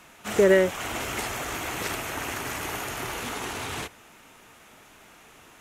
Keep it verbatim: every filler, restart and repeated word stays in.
Get it?